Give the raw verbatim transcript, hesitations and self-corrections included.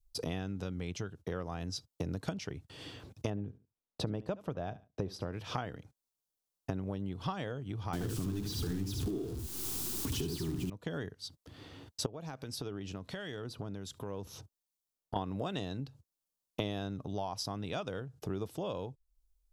and the major airlines in the country. And to make up for that, they started hiring. And when you hire, you hire from an experienced pool, which is the regional carriers. So what happens to the regional carriers when there's growth on one end and loss on the other through the flow?